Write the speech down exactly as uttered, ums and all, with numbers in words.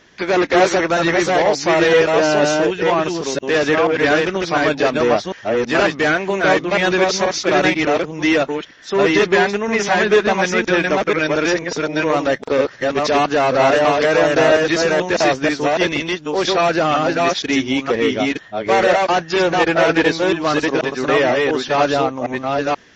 ਇੱਕ ਗੱਲ ਕਹਿ ਸਕਦਾ ਜਿਵੇਂ ਬਹੁਤ ਸਾਰੇ ਸੂਝਵਾਨ ਸਰੋਤੇ ਆ ਜਿਹੜੇ ਵਿਅੰਗ ਨੂੰ ਸਮਝ ਜਾਂਦੇ ਆ। ਜਿਹੜਾ ਵਿਅੰਗ ਹੁੰਦਾ ਦੁਨੀਆ ਦੇ ਵਿੱਚ ਸਭ ਕਰਾਰੀ ਕੀਰਤ ਹੁੰਦੀ ਆ। ਸੋ ਜੇ ਵਿਅੰਗ ਨੂੰ ਨਹੀਂ ਸਮਝਦੇ ਤਾਂ ਮੈਨੂੰ ਡਾਕਟਰ ਵਰਿੰਦਰ ਸਿੰਘ ਸੁਰਿੰਦਰਵਾਲ ਦਾ ਇੱਕ ਵਿਚਾਰ ਯਾਦ ਆ ਰਿਹਾ। ਉਹ ਕਹਿ ਰਿਹਾ ਹੁੰਦਾ ਹੈ ਜਿਸ ਨੂੰ ਇਤਿਹਾਸ ਦੀ ਸੋਚੀ ਨਹੀਂ ਉਹ ਸ਼ਾਹਜਹਾਨ ਮਿਸਤਰੀ ਹੀ ਕਹੇਗਾ। ਪਰ ਅੱਜ ਮੇਰੇ ਨਾਲ ਜਿਹੜੇ ਸੂਝਵਾਨ ਜੁੜੇ ਆ ਉਹ ਸ਼ਾਹਜਹਾਨ ਨੂੰ